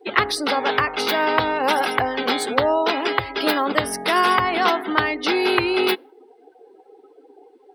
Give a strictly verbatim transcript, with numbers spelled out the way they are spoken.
The actions of the actions, walking on the sky of my dreams.